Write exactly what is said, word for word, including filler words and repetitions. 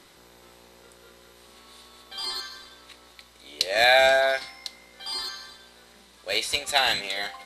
Yeah. Wasting time here.